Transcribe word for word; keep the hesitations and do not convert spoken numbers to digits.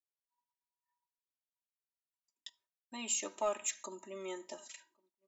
а еще парочку комплиментов.